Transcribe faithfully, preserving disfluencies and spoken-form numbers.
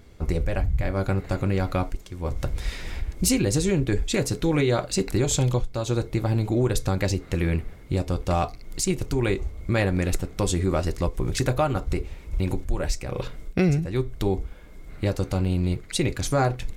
tien peräkkäin vai kannattaako ne jakaa pitkin vuotta. Niin silleen se syntyi, sieltä se tuli ja sitten jossain kohtaa se otettiin vähän niin kuin uudestaan käsittelyyn ja tota, siitä tuli meidän mielestä tosi hyvä sitten loppuun. Sitä kannatti niin kuin pureskella, mm-hmm. sitä juttua. Ja tota niin, niin Cynical Sword